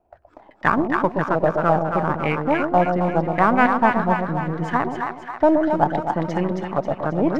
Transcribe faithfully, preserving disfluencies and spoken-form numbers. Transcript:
Dann Professor Besserer Thema Elke aus dem Sankt-Bernhard-Vaterhaus in Hildesheim, dann Privatdozentin Frau Doktor Med